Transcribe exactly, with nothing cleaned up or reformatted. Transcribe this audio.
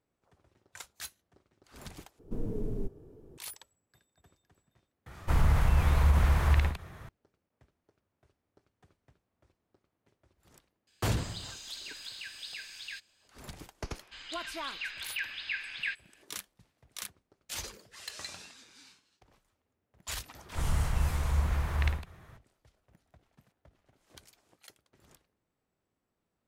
Watch out!